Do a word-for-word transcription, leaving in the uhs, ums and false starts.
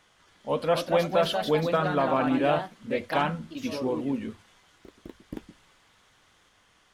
Otras, Otras cuentas, cuentas cuentan la vanidad de Kan y su orgullo.